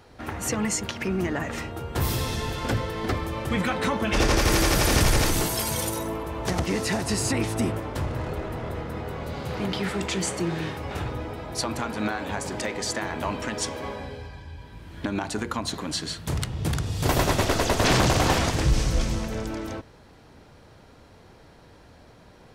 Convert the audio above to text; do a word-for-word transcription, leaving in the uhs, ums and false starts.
It's the only thing keeping me alive. We've got company. Now get her to safety. Thank you for trusting me. Sometimes a man has to take a stand on principle, no matter the consequences.